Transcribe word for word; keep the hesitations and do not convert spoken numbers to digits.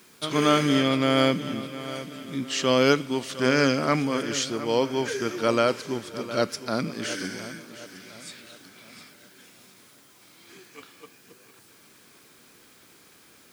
کنم یا نه؟ این شاعر گفته اما اشتباه گفته، غلط گفته، قطعا اشتباه.